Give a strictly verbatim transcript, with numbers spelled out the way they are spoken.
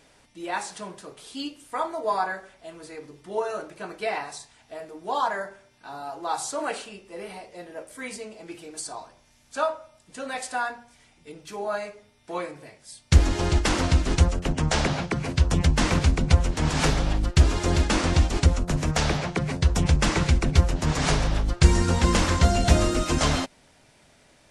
The acetone took heat from the water and was able to boil and become a gas, and the water uh, lost so much heat that it had ended up freezing and became a solid. So, until next time, enjoy boiling things.